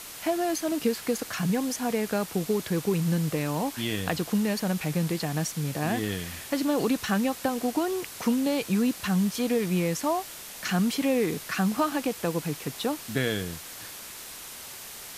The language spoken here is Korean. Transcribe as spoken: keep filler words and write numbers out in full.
해외에서는 계속해서 감염 사례가 보고되고 있는데요. 예. 아직 국내에서는 발견되지 않았습니다. 예. 하지만 우리 방역 당국은 국내 유입 방지를 위해서 감시를 강화하겠다고 밝혔죠. 네.